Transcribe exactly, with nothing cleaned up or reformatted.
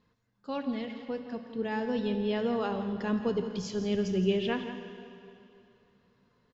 Körner fue capturado y enviado a un campo de prisioneros de guerra.